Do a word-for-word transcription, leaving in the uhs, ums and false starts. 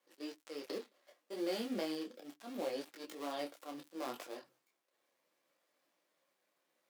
As we stated, the name may in some ways be derived from Sumatra.